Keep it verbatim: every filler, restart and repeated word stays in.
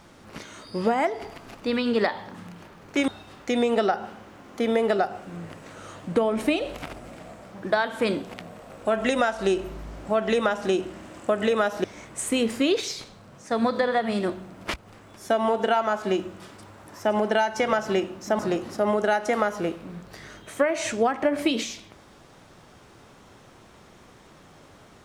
Well, Timingila. Tim Timingala. Timingala. Dolphin. Dolphin. Hodli masli. Hodli masli. Hodli masli. Sea fish. Samudrada meenu. Samudra masli. Samudrache masli. Samli. Samudrache masli. Fresh water fish.